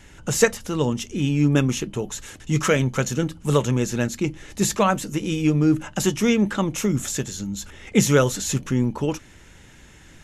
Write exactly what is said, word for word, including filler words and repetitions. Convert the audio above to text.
are set to launch E U membership talks. Ukraine President Volodymyr Zelensky describes the E U move as a dream come true for citizens. Israel's Supreme Court